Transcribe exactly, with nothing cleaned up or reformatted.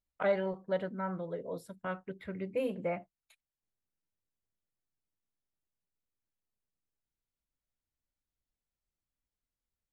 ayrılıklarından dolayı olsa farklı türlü değil de.